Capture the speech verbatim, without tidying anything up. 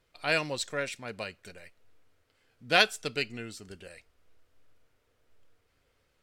I almost crashed my bike today. That's the big news of the day.